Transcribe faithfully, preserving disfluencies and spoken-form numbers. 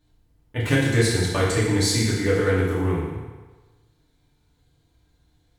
and kept a distance by taking a seat at the other end of the room.